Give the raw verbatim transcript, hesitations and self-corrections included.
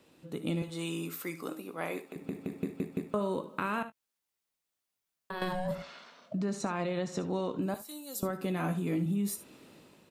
the energy frequently, right? So I decided, I said, well, nothing is working out here in Houston.